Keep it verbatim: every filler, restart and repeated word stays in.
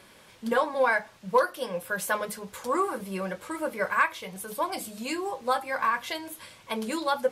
No more working for someone to approve of you and approve of your actions. As long as you love your actions and you love the